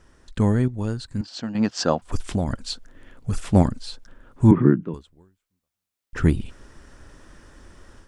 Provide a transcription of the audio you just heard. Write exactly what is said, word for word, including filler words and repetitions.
Dore was concerning itself with Florence, with Florence, who heard those words from the tree.